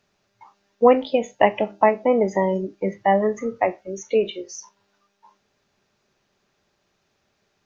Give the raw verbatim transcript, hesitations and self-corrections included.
One key aspect of pipeline design is balancing pipeline stages.